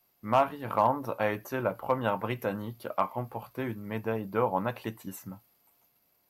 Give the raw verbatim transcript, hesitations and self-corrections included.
Mary Rand a été la première Britannique à remporter une médaille d'or en athlétisme.